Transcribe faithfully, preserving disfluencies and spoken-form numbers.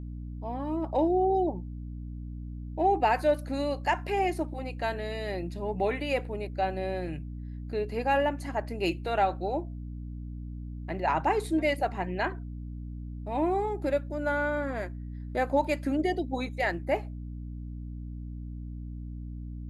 아 어. 어 맞아. 그 카페에서 보니까는 저 멀리에 보니까는 그 대관람차 같은 게 있더라고. 아니 아바이 순대에서 봤나? 어 그랬구나. 야 거기에 등대도 보이지 않대?